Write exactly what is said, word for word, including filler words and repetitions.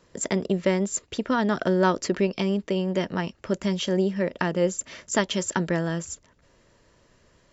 and events, people are not allowed to bring anything that might potentially hurt others, such as umbrellas.